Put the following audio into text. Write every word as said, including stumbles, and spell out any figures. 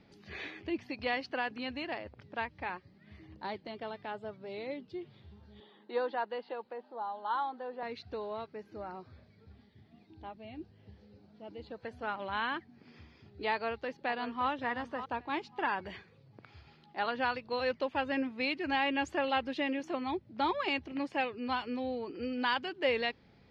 Tem que seguir a estradinha direto pra cá. Aí tem aquela casa verde. E eu já deixei o pessoal lá onde eu já estou, ó, pessoal. Tá vendo? Já deixei o pessoal lá. E agora eu tô esperando o Rogério acertar com a estrada. Ela já ligou, eu tô fazendo vídeo, né? Aí no celular do Genilson eu não, não entro no, celu, no, no nada dele. É